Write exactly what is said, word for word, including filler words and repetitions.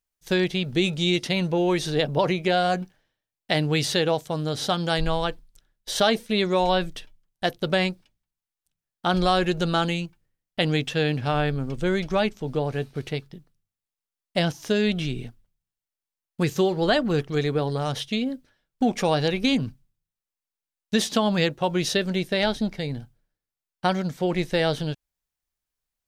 thirty big Year ten boys as our bodyguard, and we set off on the Sunday night, safely arrived at the bank, unloaded the money and returned home, and were very grateful God had protected. Our third year, we thought, well, that worked really well last year. We'll try that again. This time we had probably seventy thousand kina, one hundred forty thousand